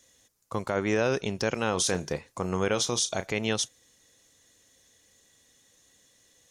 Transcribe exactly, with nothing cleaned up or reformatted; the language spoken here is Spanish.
Con cavidad interna ausente, con numerosos aquenios